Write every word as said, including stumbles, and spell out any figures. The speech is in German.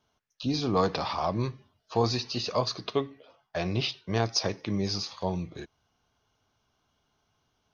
Diese Leute haben, vorsichtig ausgedrückt, ein nicht mehr zeitgemäßes Frauenbild.